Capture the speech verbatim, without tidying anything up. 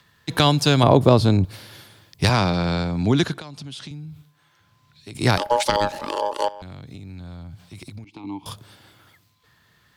kanten, maar ook wel zijn ja, uh, moeilijke kanten misschien. Ik, ja, ik moest daar uh, in. Uh, ik, ik moest daar nog